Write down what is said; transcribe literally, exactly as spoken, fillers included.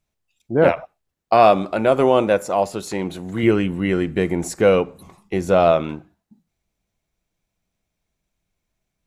Yeah. yeah. Um, another one that's also seems really, really big in scope is um,